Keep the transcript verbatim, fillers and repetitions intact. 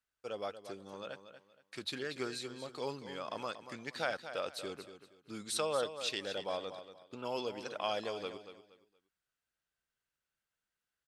baktığın olarak kötülüğe göz yummak olmuyor ama günlük hayatta atıyorum duygusal olarak bir şeylere bağladım. Bu ne olabilir? Aile olabilir.